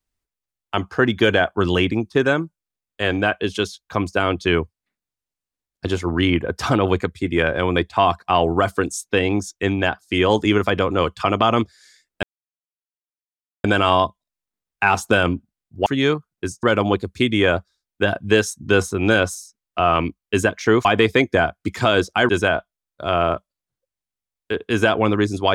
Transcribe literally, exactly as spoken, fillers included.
I'm pretty good at relating to them. And that is just comes down to, I just read a ton of Wikipedia. And when they talk, I'll reference things in that field, even if I don't know a ton about them. And then I'll ask them, what for you is read on Wikipedia that this, this, and this, um, is that true? Why they think that? Because I, is that, uh, is that one of the reasons why